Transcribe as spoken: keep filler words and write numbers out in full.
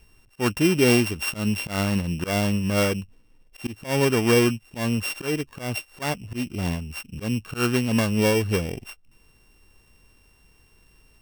For two days of sunshine and drying mud, she followed a road flung straight across flat wheatlands, then curving among low hills.